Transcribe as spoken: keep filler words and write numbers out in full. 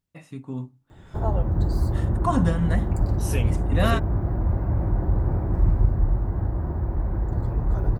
É, fico Fortes. acordando, né? Sim. Respirando. Colocar na